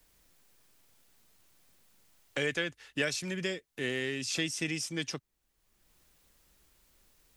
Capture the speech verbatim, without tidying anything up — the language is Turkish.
Evet, evet. Ya şimdi bir de e, şey serisinde çok